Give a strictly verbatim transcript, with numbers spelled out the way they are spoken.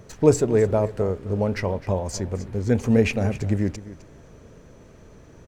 explicitly about the, the one-child policy, but there's information I have to give you.